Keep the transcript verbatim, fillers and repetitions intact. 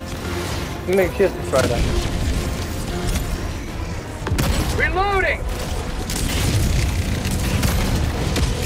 Make sure to try that. Reloading!